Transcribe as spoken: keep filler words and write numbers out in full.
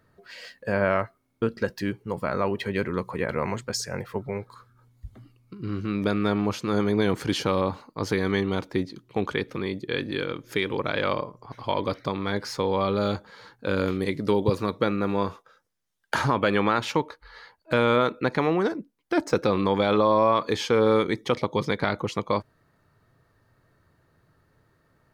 ötletű novella, úgyhogy örülök, hogy erről most beszélni fogunk. Bennem most még nagyon friss a, az élmény, mert így konkrétan így egy fél órája hallgattam meg, szóval uh, még dolgoznak bennem a, a benyomások. Uh, nekem amúgy tetszett a novella, és uh, itt csatlakoznék Ákosnak a